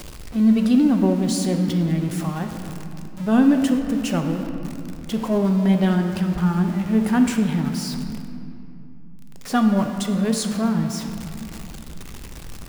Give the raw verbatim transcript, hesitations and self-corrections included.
In the beginning of August seventeen eighty-five, Boehmer took the trouble to call on Madame Campan at her country house, somewhat to her surprise.